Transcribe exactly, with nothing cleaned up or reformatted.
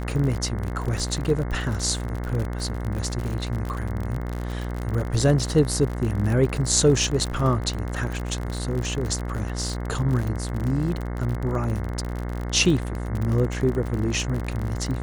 committee request to give a pass for the purpose of investigating the Kremlin, the representatives of the American Socialist Party attached to the Socialist Press, Comrades Reed and Bryant, chief of the Military Revolutionary Committee